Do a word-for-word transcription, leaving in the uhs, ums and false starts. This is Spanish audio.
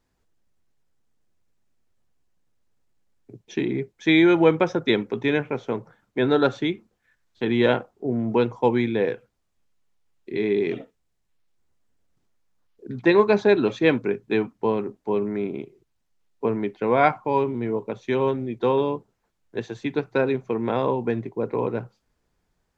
Sí, sí, buen pasatiempo, tienes razón. Viéndolo así, sería un buen hobby leer. Eh, Tengo que hacerlo siempre, de- por, por mi, por mi trabajo, mi vocación y todo. Necesito estar informado veinticuatro horas.